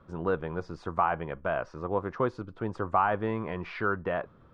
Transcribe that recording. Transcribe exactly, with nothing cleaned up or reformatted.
isn't living. This is surviving at best. It's like, well, if your choice is between surviving and sure debt